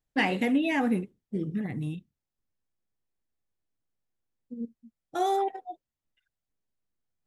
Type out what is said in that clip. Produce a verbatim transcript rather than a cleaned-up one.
ไหนคะเนี่ยมาถึงถึงขนาดนี้เออ